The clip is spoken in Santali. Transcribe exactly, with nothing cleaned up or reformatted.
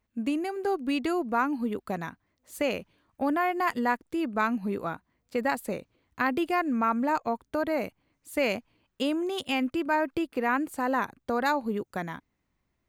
ᱫᱤᱱᱟᱹᱢ ᱫᱚ ᱵᱤᱰᱟᱹᱣ ᱵᱟᱝ ᱦᱩᱭᱩᱜ ᱠᱟᱱᱟ ᱥᱮ ᱚᱱᱟ ᱨᱮᱱᱟᱜ ᱞᱟᱹᱠᱛᱤ ᱵᱟᱝ ᱦᱩᱭᱩᱜᱼᱟ ᱪᱮᱫᱟᱜ ᱥᱮ ᱟᱹᱰᱤᱜᱟᱱ ᱢᱟᱢᱞᱟ ᱚᱠᱛᱚ ᱨᱮ ᱥᱮ ᱮᱢᱱᱤ ᱮᱱᱴᱤᱵᱟᱭᱚᱴᱤᱠ ᱨᱟᱱ ᱥᱟᱞᱟᱜ ᱛᱚᱨᱟᱣ ᱦᱩᱭᱩᱜ ᱠᱟᱱᱟ ᱾